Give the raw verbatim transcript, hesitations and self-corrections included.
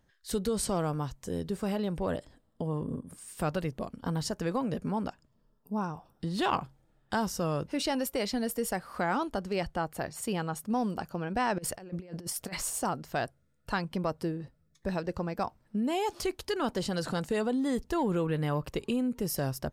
Så då sa de att du får helgen på dig och föda ditt barn. Annars sätter vi igång dig på måndag. Wow. Ja. Alltså, hur kändes det? Kändes det så här skönt att veta att så här, senast måndag kommer en bebis? Eller blev du stressad för att tanken på att du behövde komma igång? Nej, jag tyckte nog att det kändes skönt. För jag var lite orolig när jag åkte in till Sösta